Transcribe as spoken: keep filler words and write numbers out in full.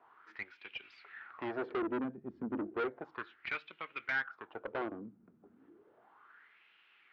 Sting stitches. The easiest way to do that is simply to break the stitch just above the back stitch at the bottom,